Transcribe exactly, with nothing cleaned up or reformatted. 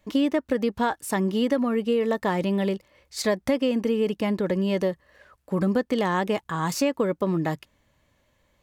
സംഗീതപ്രതിഭ സംഗീതമൊഴികെയുള്ള കാര്യങ്ങളിൽ ശ്രദ്ധ കേന്ദ്രീകരിക്കാൻ തുടങ്ങിയത് കുടുംബത്തിലാകെ ആശയക്കുഴപ്പമുണ്ടാക്കി.